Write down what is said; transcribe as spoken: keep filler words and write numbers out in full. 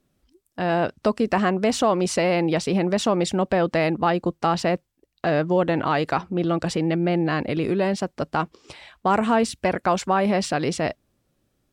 Ö, toki tähän vesomiseen ja siihen vesomisnopeuteen vaikuttaa se ö, vuoden aika, milloinka sinne mennään. Eli yleensä tota, varhaisperkausvaiheessa, eli se